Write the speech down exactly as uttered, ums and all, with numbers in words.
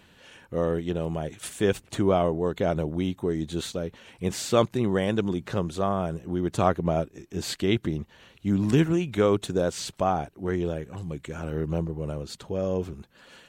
or, you know, my fifth two-hour workout in a week where you just like, and something randomly comes on. We were talking about escaping. You literally go to that spot where you're like, oh, my God, I remember when I was twelve and